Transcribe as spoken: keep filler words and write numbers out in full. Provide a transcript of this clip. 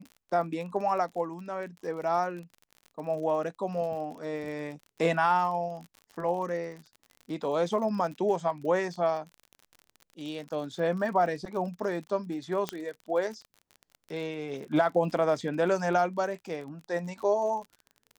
también como a la columna vertebral, como jugadores como eh, Henao, Flores, y todo eso los mantuvo Sambueza. Y entonces me parece que es un proyecto ambicioso. Y después eh, la contratación de Leonel Álvarez, que es un técnico